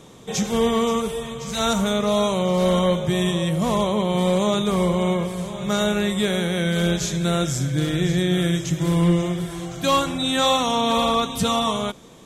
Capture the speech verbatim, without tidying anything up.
مجبور زهرا بی حال و مرگش نزدیک بود دنیا تا